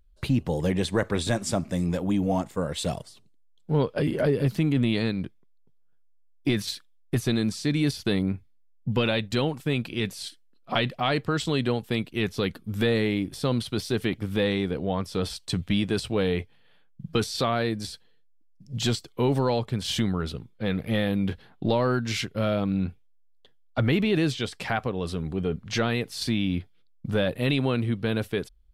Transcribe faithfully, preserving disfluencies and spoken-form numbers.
people. They just represent something that we want for ourselves. Well, I, I think in the end, it's it's an insidious thing, but I don't think it's, I, I personally don't think it's like they, some specific they that wants us to be this way, besides just overall consumerism and, and large, um, maybe it is just capitalism with a giant C, that anyone who benefits